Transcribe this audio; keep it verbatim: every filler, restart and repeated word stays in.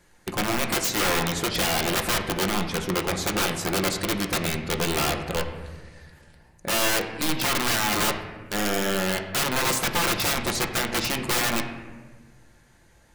Le comunicazioni sociali, la forte denuncia sulle conseguenze dello screditamento dell'altro. Eh, il giornale, eh, al molestatore centosettantacinque anni